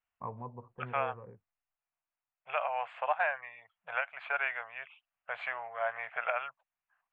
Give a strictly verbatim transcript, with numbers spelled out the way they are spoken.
او مطبخ تاني غير مثلا. رأيك؟ لا هو الصراحة يعني الأكل الشرقي جميل، ماشي، ويعني في القلب.